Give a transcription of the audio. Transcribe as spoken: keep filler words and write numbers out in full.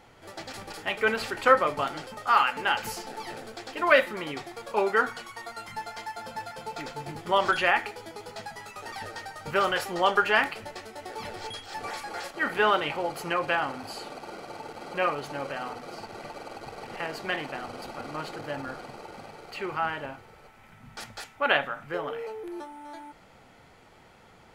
Thank goodness for turbo button. Ah, nuts. Get away from me, you ogre. You lumberjack. Villainous lumberjack. Your villainy holds no bounds. Knows no bounds. It has many bounds, but most of them are too high to... Whatever, villainy.